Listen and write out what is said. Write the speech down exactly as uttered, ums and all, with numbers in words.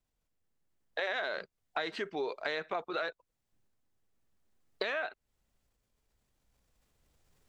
É, aí tipo, é papo da. É,